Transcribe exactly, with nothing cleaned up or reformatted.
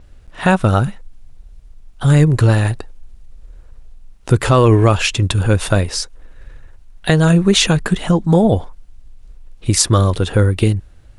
"Have I? I am glad." The colour rushed into her face. "And I wish I could help more." He smiled at her again.